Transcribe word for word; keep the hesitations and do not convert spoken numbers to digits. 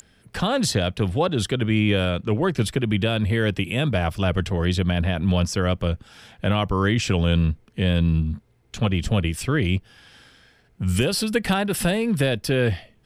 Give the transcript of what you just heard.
concept of what is going to be uh, the work that's going to be done here at the M B A F laboratories in Manhattan once they're up uh, and operational in in twenty twenty-three. This is the kind of thing that uh,